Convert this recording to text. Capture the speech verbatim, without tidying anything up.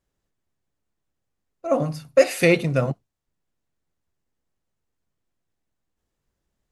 Pronto, perfeito então.